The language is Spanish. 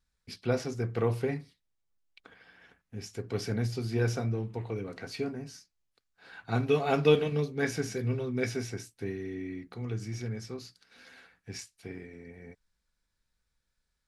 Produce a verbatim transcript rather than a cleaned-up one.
Mis plazas de profe, este, pues en estos días ando un poco de vacaciones. Ando, ando en unos meses, en unos meses, este, ¿cómo les dicen esos? Este,